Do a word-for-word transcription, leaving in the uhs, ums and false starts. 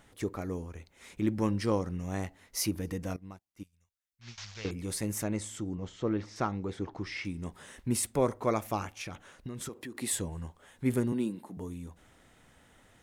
vecchio calore. Il buongiorno, eh, si vede dal mattino. Mi sveglio senza nessuno, solo il sangue sul cuscino. Mi sporco la faccia, non so più chi sono. Vivo in un incubo io.